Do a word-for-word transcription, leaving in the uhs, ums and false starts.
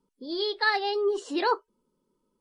いい加減にしろ。